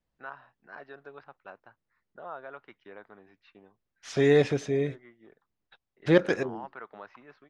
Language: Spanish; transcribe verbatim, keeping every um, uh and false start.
Nah, nah, yo no tengo esa plata. No, haga lo que quiera con ese chino. Sí, sí, Haga lo sí. que quiera. Y yo, Fíjate, no, pero ¿cómo así es suyo?